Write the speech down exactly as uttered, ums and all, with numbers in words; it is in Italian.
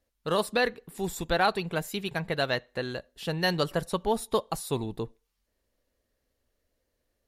Rosberg fu superato in classifica anche da Vettel, scendendo al terzo posto assoluto.